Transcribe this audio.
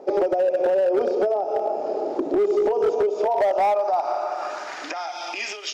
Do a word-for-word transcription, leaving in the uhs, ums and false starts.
koja je uspela uz podršku svoga naroda da izvrši